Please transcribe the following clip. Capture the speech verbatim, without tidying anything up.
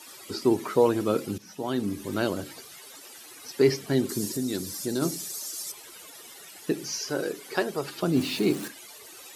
was still crawling about in slime when I left. Space-time continuum, you know? It's uh, kind of a funny shape.